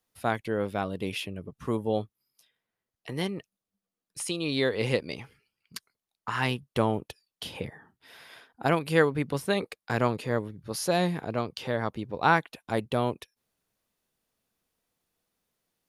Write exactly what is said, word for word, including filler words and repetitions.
factor of validation of approval. And then senior year, it hit me. I don't care. I don't care what people think. I don't care what people say. I don't care how people act. I don't